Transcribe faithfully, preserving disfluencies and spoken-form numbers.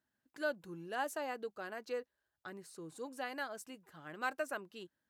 कितलो धुल्ल आसा ह्या दुकानाचेर आनी सोंसूंक जायना असली घाण मारता सामकी.